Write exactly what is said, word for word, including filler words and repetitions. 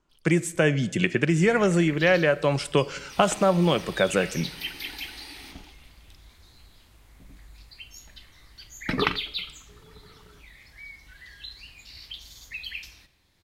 Представители Федрезерва заявляли о том, что основной показатель